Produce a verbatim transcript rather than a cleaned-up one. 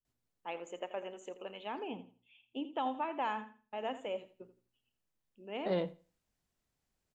Aí você está fazendo o seu planejamento. Então vai dar, vai dar certo, né? É.